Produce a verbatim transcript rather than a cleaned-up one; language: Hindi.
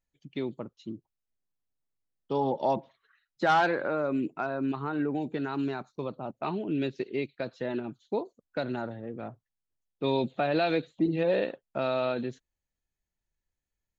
के ऊपर थी। तो ऑप चार अम, अ, महान लोगों के नाम मैं आपको बताता हूँ, उनमें से एक का चयन आपको करना रहेगा। तो पहला व्यक्ति है अ, जिस